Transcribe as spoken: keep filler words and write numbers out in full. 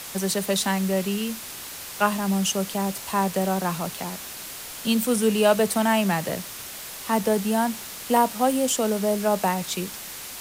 آموزش فشنگداری، قهرمان شوکت پرده را رها کرد. این فضولیا به تو نیامده. حدادیان لبهای شلوول را برچید.